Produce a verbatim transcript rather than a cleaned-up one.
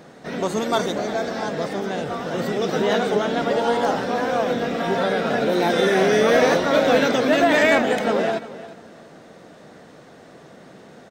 बसूनच मारते बसून नाही सोडायला पाहिजे पहिला